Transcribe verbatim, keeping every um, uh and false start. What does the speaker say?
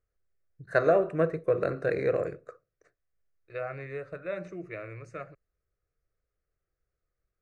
خلاها اوتوماتيك ولا انت ايه رأيك؟ يعني خلينا نشوف، يعني مثلا